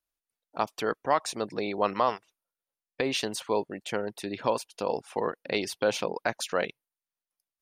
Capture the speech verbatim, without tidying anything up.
After approximately one month, patients will return to the hospital for a special X-ray.